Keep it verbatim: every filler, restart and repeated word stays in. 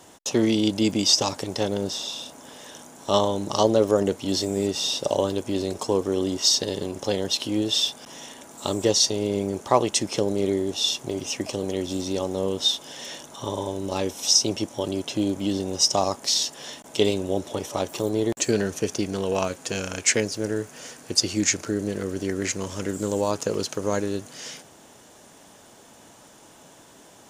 three D B stock antennas. Um, I'll never end up using these. I'll end up using cloverleafs and planar skews. I'm guessing probably two kilometers, maybe three kilometers easy on those. Um, I've seen people on YouTube using the stocks, getting one point five kilometer, two hundred fifty milliwatt uh, transmitter. It's a huge improvement over the original one hundred milliwatt that was provided.